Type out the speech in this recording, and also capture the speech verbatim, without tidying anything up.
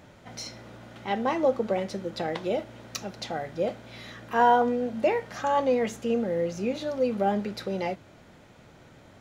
At my local branch of the Target, of Target, um, their Conair steamers usually run between